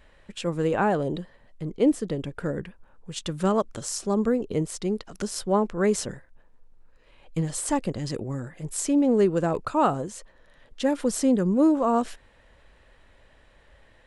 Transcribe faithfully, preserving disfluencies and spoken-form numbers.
over the island, an incident occurred which developed the slumbering instinct of the swamp racer. In a second, as it were, and seemingly without cause, Jeff was seen to move off